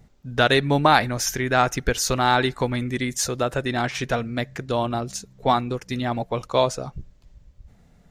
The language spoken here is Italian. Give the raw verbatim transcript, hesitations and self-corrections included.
Daremmo mai i nostri dati personali come indirizzo o data di nascita al McDonald's quando ordiniamo qualcosa?